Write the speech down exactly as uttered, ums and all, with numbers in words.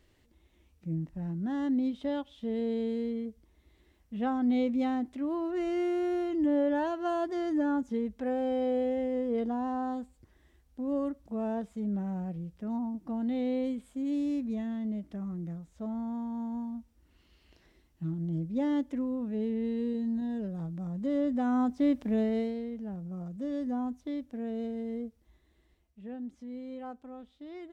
qu'une femme a m'y chercher. J'en ai bien trouvé une là-bas dedans ses prés, hélas, pourquoi si marie-t-on qu'on est si bien étant garçon? J'en ai bien trouvé une là-bas dedans ses prés, là-bas dedans ses prés. Je me suis rapprochée